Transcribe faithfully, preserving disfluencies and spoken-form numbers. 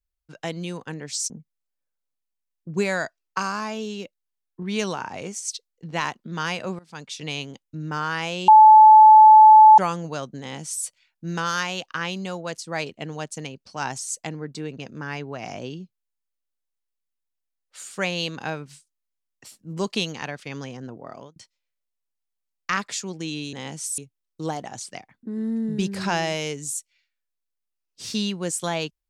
a new understanding where I realized that my overfunctioning, my strong-willedness, my I know what's right and what's an A plus, and we're doing it my way frame of looking at our family and the world actually led us there. Mm. Because he was like,